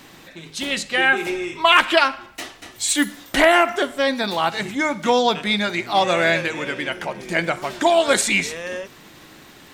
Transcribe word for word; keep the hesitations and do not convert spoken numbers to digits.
Cheers, Gav. Maka! Superb defending, lad. If your goal had been at the other end, it would have been a contender for goal this season.